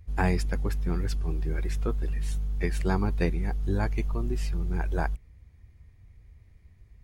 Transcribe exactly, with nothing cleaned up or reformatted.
A esta cuestión respondió Aristóteles: es la materia la que condiciona la